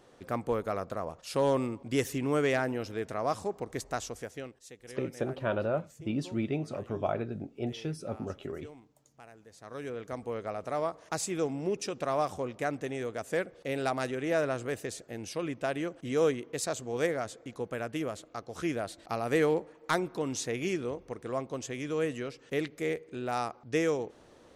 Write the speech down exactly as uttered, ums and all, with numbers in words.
El campo de Calatrava. Son diecinueve años de trabajo porque esta asociación se creó en el año Canada, these readings are provided in inches of mercury. Para el desarrollo del campo de Calatrava. Ha sido mucho trabajo el que han tenido que hacer, en la mayoría de las veces en solitario, y hoy esas bodegas y cooperativas acogidas a la D E O han conseguido, porque lo han conseguido ellos, el que la D E O